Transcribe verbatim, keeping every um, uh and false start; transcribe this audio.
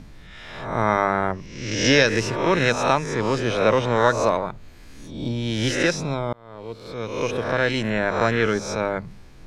где до сих пор нет станции возле железнодорожного вокзала. И, естественно, вот то, что вторая линия планируется